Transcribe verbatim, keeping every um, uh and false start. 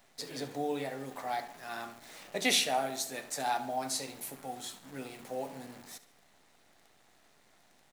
He's a ball, he had a real crack. Um, it just shows that uh, mindset in football is really important. And